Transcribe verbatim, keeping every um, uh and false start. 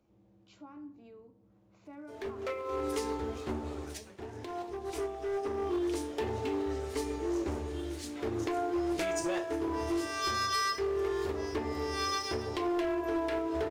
Chuan View, Farrer Park.